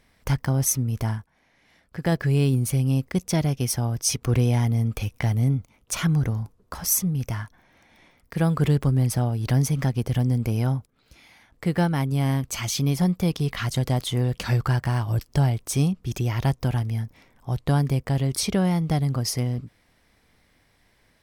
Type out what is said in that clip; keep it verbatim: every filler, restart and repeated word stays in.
안타까웠습니다. 그가 그의 인생의 끝자락에서 지불해야 하는 대가는 참으로 컸습니다. 그런 글을 보면서 이런 생각이 들었는데요. 그가 만약 자신의 선택이 가져다 줄 결과가 어떠할지 미리 알았더라면 어떠한 대가를 치러야 한다는 것을